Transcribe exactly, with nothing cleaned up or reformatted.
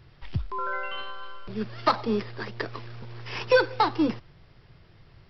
You fucking psycho. You fucking...